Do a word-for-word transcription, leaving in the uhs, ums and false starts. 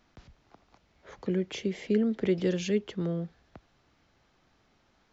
включи фильм придержи тьму